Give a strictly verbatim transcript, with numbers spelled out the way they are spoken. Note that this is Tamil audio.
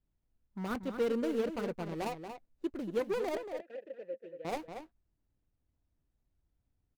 மாற்று பேருந்து ஏற்பாடு பண்ணல. இப்படி எவ்வளவு நேரம்